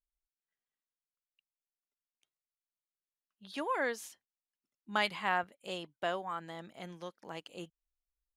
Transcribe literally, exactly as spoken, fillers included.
Yours might have a bow on them and look like a